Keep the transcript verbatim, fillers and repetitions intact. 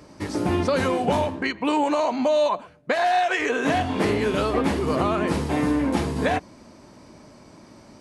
So you won't be blue no more. Baby, let me love you, honey. Let